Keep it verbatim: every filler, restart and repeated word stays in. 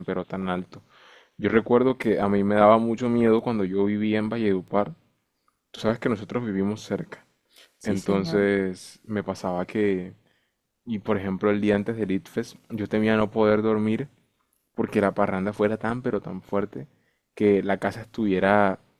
pero tan alto. Yo recuerdo que a mí me daba mucho miedo cuando yo vivía en Valledupar. Tú sabes que nosotros vivimos cerca. Sí, señor. Entonces me pasaba que, y por ejemplo el día antes del ITFES, yo temía no poder dormir porque la parranda fuera tan pero tan fuerte que la casa estuviera